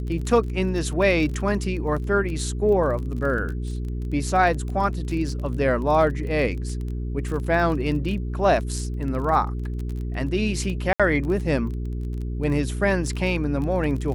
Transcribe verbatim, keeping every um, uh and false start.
He took in this way twenty or thirty score of the birds, besides quantities of their large eggs, which were found in deep clefts in the rock, and these he carried with him. When his friends came in the morning to